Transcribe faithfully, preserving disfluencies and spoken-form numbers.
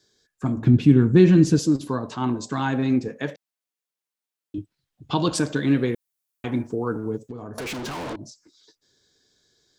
from computer vision systems for autonomous driving to F D A, public sector innovators driving forward with, with artificial intelligence.